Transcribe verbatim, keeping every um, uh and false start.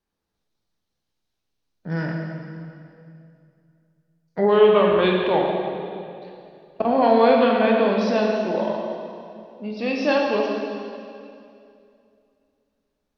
嗯，我有点儿没懂，等会儿我有点儿没懂线索，你这线索是